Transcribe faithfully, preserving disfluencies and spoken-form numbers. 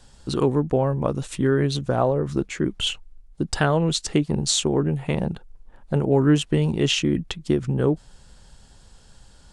was overborne by the furious valor of the troops. The town was taken sword in hand, and orders being issued to give no